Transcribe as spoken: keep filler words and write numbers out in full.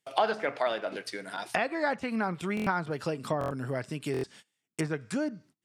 I'll just get a parlay the under two and a half. Edgar got taken on three times by Clayton Carpenter, who I think is is a good